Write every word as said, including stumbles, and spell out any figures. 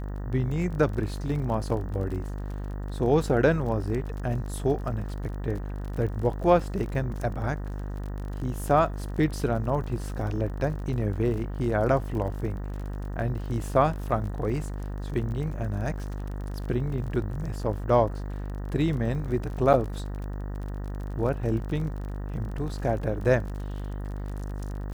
beneath the bristling mass of bodies. So sudden was it and so unexpected that Buck was taken aback. He saw Spitz run out his scarlet tongue in a way he had of laughing, and he saw Francois, swinging an axe, spring into the mess of dogs. Three men with clubs were helping him to scatter them.